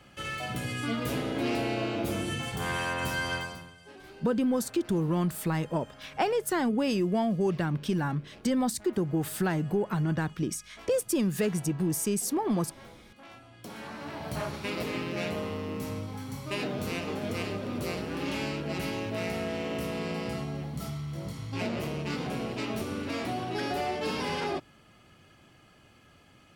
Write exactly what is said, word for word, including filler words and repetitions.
But the mosquito run fly up. Anytime wey e wan hold am kill am, the mosquito go fly go another place. This thing vex the bull say small mosquito.